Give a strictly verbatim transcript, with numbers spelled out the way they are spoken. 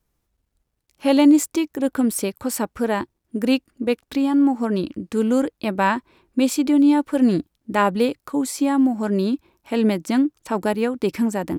Hellenistic रोखोमसे खसाबफोरा Greek Bactrian महरनि दुलुर एबा मेसिड'नियानफोरनि दाब्ले कौसिया महरनि हेल्मेटजों सावगारियाव दैखांजादों।